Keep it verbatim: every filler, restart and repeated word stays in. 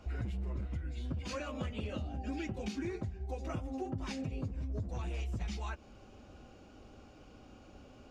Olha mania, não me complique, comprava pro padrinho. O corrente agora